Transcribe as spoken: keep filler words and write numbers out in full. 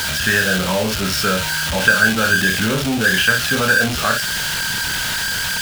Ich sehe dann raus, das ist äh, auf der einen Seite Dirk Lürsen, der Geschäftsführer der Emsachs.